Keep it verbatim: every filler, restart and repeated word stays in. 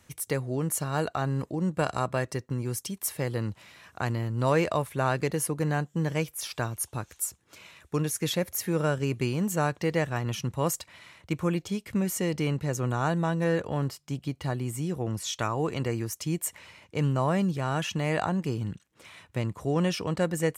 der hohen Zahl an unbearbeiteten Justizfällen, eine Neuauflage des sogenannten Rechtsstaatspakts. Bundesgeschäftsführer Rebehn sagte der Rheinischen Post, die Politik müsse den Personalmangel und Digitalisierungsstau in der Justiz im neuen Jahr schnell angehen. Wenn chronisch unterbesetzte